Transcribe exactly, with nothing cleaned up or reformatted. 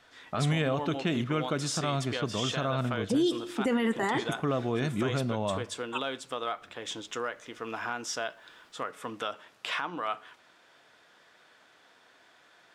악뮤에 어떻게 이별까지 사랑하겠어 널 사랑하는 거지? De verdad. 콜라보의 묘해 너와 sorry, from the camera.